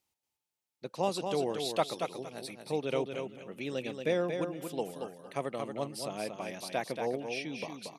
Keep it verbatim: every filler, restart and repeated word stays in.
The closet door stuck a little as he pulled it open, revealing a bare wooden floor covered on one side by a stack of old shoe boxes.